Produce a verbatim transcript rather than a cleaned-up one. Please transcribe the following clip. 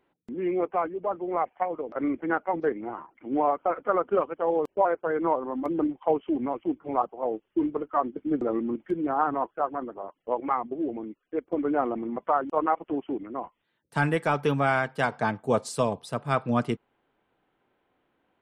มีงัวตายอยู่บ้านกงลาดเข้าดอกอันพญาต้องเบ่งอ่ะงัวแต่ละเทือกเขาจะปล่อยไปเนาะมันมันเข้าสู่เนาะสู่ทางลาดเขาศูนย์บริการเป็นนึงแล้วมันขึ้นยานอกจากนั้นแล้วก็ออกมาบ่ฮู้มันเฮ็ดพ้นพญาแล้วมันมาตายต่อหน้าประตูศูนย์เนาะท่านได้กล่าวเตือนว่าจากการกวดสอบสภาพงัวที่